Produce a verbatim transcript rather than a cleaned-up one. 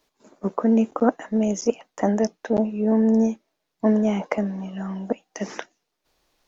Uku ni ko amezi atandatu yumye mu myaka mirongo itatu